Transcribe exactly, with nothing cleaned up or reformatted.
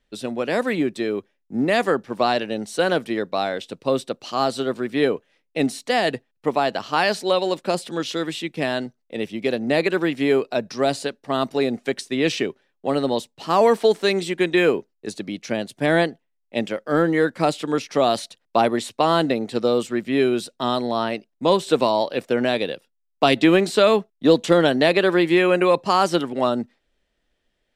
And whatever you do, never provide an incentive to your buyers to post a positive review. Instead, provide the highest level of customer service you can, and if you get a negative review, address it promptly and fix the issue. One of the most powerful things you can do is to be transparent and to earn your customers' trust by responding to those reviews online, most of all if they're negative. By doing so, you'll turn a negative review into a positive one,